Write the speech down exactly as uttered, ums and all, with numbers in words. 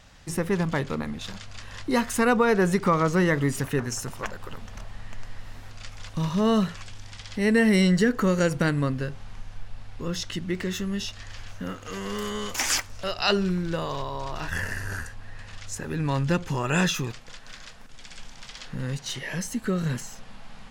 سفید هم پیدا نمیشه. یک سره باید از این کاغذها یک روی سفید استفاده کنم. آها اینه اینجا کاغذ بند مانده. باش که بکشمش. الله سبیل مانده پاره شد. چی هستی کاغذ؟